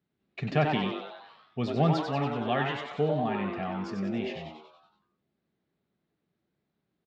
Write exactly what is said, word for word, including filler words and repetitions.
Kentucky was once one of the largest coal mining towns in the nation.